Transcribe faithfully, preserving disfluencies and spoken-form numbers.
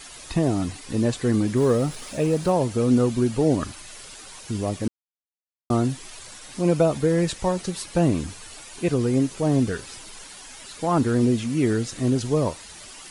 town in Estremadura, a hidalgo nobly born, who like a son went about various parts of Spain, Italy, and Flanders, squandering his years and his wealth.